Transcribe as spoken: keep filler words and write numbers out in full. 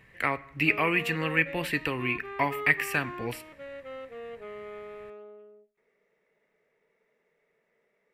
out the original repository of examples